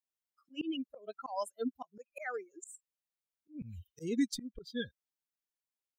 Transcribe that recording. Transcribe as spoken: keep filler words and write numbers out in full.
cleaning protocols in public areas. Hmm, eighty-two percent.